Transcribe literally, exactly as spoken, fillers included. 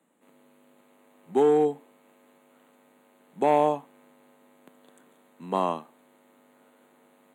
bô, bo, mờ,